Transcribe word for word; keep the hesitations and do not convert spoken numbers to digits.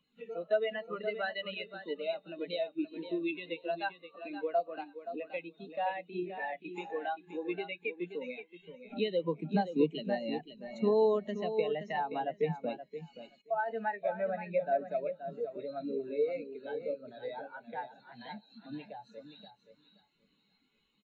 तो तब है ना थोड़ी देर बाद है ना ये कुछ हो गया, अपना बढ़िया वीडियो देख रहा था घोड़ा घोड़ा लकड़ी की काटी काटी पे घोड़ा, वो वीडियो देख के फिट हो गया। ये देखो कितना स्वीट लग रहा है यार, छोटा सा प्याला सा हमारा फिश भाई। तो आज हमारे घर में बनेंगे दाल चावल। पूरे मम्मी बोल रही है कि दाल चावल बना रहे यार, आप क्या खाना है? मम्मी क्या